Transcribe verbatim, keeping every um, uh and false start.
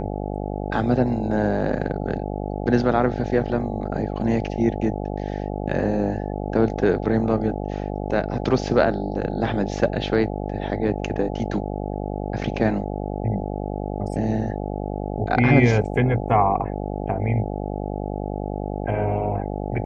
عامة آه، بالنسبة للعربي ففي أفلام أيقونية كتير جدا. آه، أنت قلت إبراهيم الأبيض، ده هترص بقى ل- لأحمد السقا شوية حاجات كده، تيتو، أفريكانو. مم. مثلا. آه، أحمد وفي الس... الفيلم بتاع بتاع مين؟ آه